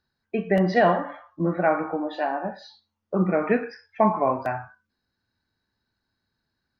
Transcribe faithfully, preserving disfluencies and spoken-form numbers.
Ik ben zelf, mevrouw de commissaris, een product van quota.